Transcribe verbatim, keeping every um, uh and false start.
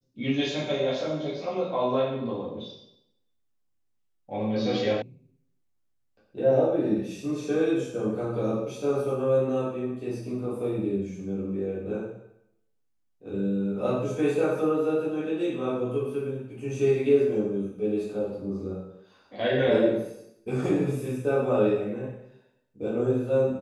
yüz yaşına kadar yaşlanmayacaksın ama Alzheimer da olabilir. Onu mesela şey yap. Ya abi şimdi şöyle düşünüyorum kanka, altmıştan sonra ben ne yapayım, keskin kafayı diye düşünüyorum bir yerde. Ee, altmış beşten sonra zaten öyle değil mi abi? Otobüse binip bütün şehri gezmiyor muyuz beleş kartımızla? Aynen Öyle bir, aynen. öyle bir sistem var yani. Ben o yüzden